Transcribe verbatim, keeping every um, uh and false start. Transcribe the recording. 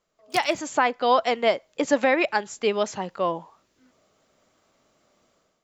Yeah, it's a cycle and that it's a very unstable cycle.